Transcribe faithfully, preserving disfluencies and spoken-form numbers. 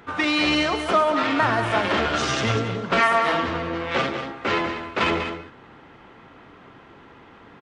Feel so nice, I get chills.